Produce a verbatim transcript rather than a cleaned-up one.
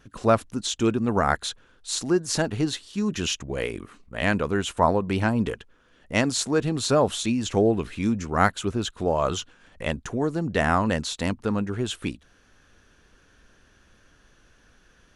A cleft that stood in the rocks, Slid sent his hugest wave, and others followed behind it. And Slid himself seized hold of huge rocks with his claws, and tore them down and stamped them under his feet.